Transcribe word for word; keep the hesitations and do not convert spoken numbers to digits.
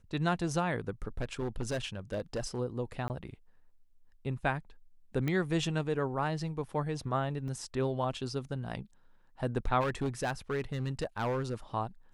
did not desire the perpetual possession of that desolate locality. In fact, the mere vision of it arising before his mind in the still watches of the night had the power to exasperate him into hours of hot